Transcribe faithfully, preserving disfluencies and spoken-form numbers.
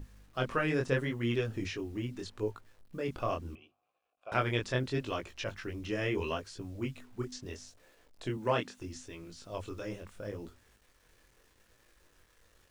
I pray that every reader who shall read this book may pardon me for having attempted, like a chattering jay or like some weak witness, to write these things after they had failed.